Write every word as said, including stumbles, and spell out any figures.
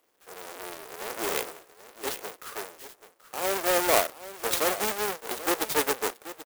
Yeah. I ain't gonna lie. For some people, it's good to take a break.